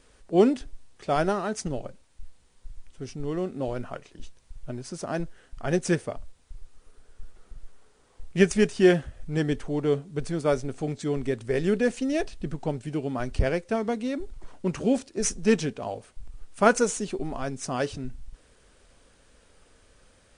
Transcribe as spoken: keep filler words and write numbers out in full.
und kleiner als neun. Zwischen null und neun halt liegt. Dann ist es ein, eine Ziffer. Jetzt wird hier eine Methode bzw. eine Funktion getValue definiert. Die bekommt wiederum einen Charakter übergeben und ruft isDigit auf. Falls es sich um ein Zeichen